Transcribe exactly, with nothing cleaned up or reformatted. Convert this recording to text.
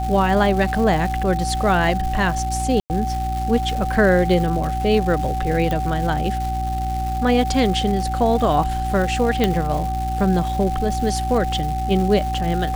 while I recollect or describe past scenes, which occurred in a more favorable period of my life, my attention is called off for a short interval from the hopeless misfortune in which I am at